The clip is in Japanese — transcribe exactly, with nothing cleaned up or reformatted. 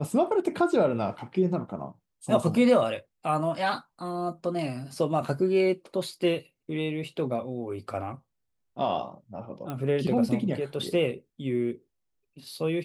スマブラってカジュアルな格ゲーなのかな、そいや、格ゲーもそも。ではある。あの、いや、あーっとね、そう、まあ、格ゲーとして売れる人が多いかな。ああ、なるほあ、ど。触れる基というか、本的にはその系とし格ゲー。て言う、そういう